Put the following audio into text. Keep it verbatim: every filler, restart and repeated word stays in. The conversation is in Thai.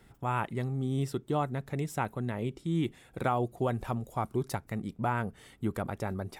ว่ายังมีสุดยอดนักคณิตศาสตร์คนไหนที่เราควรทำความรู้จักกันอีกบ้างอยู่กับอาจารย์บัญช